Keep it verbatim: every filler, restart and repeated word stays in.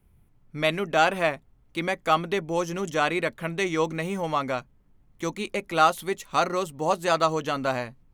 ਮੈਨੂੰ ਡਰ ਹੈ ਕਿ ਮੈਂ ਕੰਮ ਦੇ ਬੋਝ ਨੂੰ ਜਾਰੀ ਰੱਖਣ ਦੇ ਯੋਗ ਨਹੀਂ ਹੋਵਾਂਗਾ ਕਿਉਂਕਿ ਇਹ ਕਲਾਸ ਵਿੱਚ ਹਰ ਰੋਜ਼ ਬਹੁਤ ਜ਼ਿਆਦਾ ਹੋ ਜਾਂਦਾ ਹੈ।